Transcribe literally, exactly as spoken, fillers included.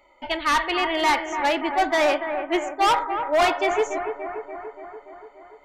I can happily relax. Why? Because the risk of O H S is